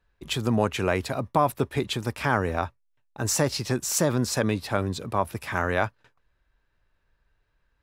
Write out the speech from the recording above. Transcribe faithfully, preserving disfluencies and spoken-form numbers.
pitch of the modulator above the pitch of the carrier and set it at seven semitones above the carrier.